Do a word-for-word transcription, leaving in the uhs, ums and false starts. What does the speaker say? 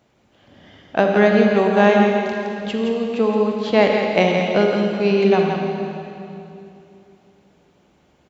Ibrahim Logai, Chu Cho Chiat, and Ng Quee Lam.